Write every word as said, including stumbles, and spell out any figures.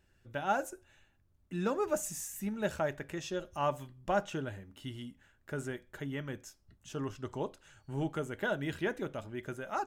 ואז לא מבססים לך את הקשר אב-בת שלהם, כי היא כזה קיימת שלוש דקות, והוא כזה, כן, אני החייתי אותך, והיא כזה, אה,